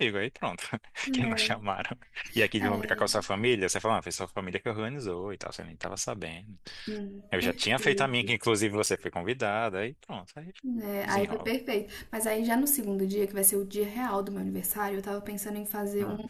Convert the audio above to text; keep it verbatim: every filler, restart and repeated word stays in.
comigo. Aí pronto, que não É, chamaram. E aqui de vão brincar com a é, sua família, você fala, ah, foi sua família que organizou e tal, você nem tava sabendo. sim, Eu já tinha feito a minha, que perfeito. inclusive você foi convidada, aí pronto, aí É, aí foi desenrola. perfeito. Mas aí já no segundo dia, que vai ser o dia real do meu aniversário, eu tava pensando em fazer um,